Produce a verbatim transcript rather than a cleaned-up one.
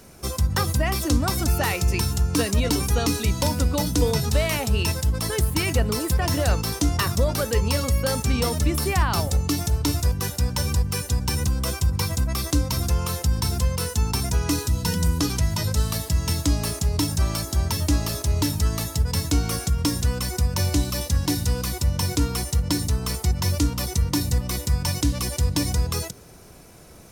Acesse o nosso site danilo sampli ponto com ponto br. Nos siga no Instagram, arroba Danilo Sampli Oficial.